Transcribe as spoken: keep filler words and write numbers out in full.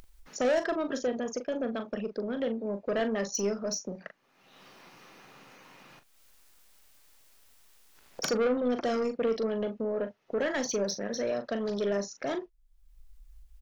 Saya akan mempresentasikan tentang perhitungan dan pengukuran rasio Hausner. Sebelum mengetahui perhitungan dan pengukuran rasio Hausner, saya akan menjelaskan